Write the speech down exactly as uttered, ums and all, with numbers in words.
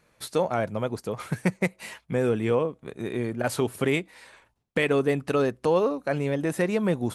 gustó, a ver, no me gustó, me dolió, eh, eh, la sufrí, pero dentro de todo, al nivel de serie me gustó.